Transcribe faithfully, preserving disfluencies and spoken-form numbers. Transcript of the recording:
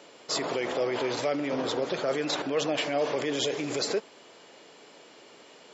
projektowej to jest dwa miliony złotych, a więc można śmiało powiedzieć, że inwestycja